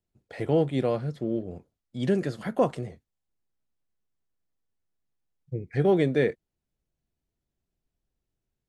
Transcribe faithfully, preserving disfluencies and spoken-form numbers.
백억이라 해도 일은 계속 할 것 같긴 해. 백억인데